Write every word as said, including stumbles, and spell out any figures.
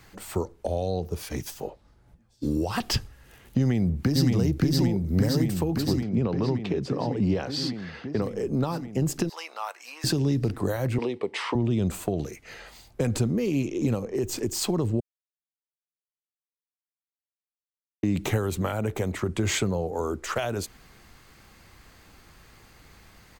for all the faithful. What? You mean busy, you mean lay people, you mean married busy, folks busy, with, you know, little kids busy, and all? Yes. You, you know, not instantly, not easily, but gradually, but truly and fully. And to me, you know, it's it's sort of the charismatic and traditional or traditional